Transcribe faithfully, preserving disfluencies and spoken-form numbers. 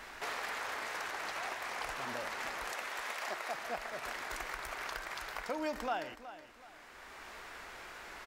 Who will play?